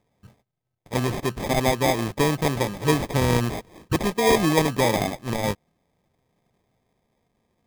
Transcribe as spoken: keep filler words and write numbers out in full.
and just get kind of like that. He's doing things on his terms, which is the way you want to go at it, you know.